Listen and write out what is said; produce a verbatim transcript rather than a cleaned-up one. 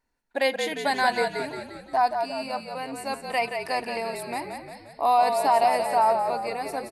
spreadsheet बना लेती हूँ ताकि अपन सब ट्रैक कर ले उसमें और सारा हिसाब वगैरह सब